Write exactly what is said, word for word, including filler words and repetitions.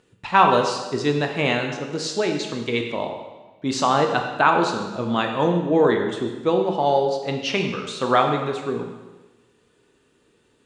The palace is in the hands of the slaves from Gaethal, beside a thousand of my own warriors who fill the halls and chambers surrounding this room.